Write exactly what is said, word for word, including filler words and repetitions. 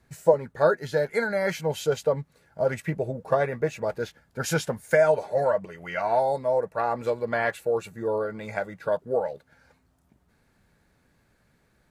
Funny part is that international system, uh, these people who cried and bitched about this, their system failed horribly. We all know the problems of the MaxxForce if you are in the heavy truck world.